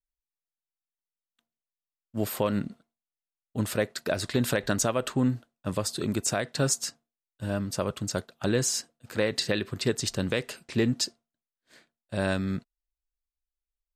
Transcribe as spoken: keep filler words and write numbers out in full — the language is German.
wovon und fragt, also Clint fragt dann Savathun, was du ihm gezeigt hast. Ähm, Savathun sagt alles. Kräht teleportiert sich dann weg. Clint ähm,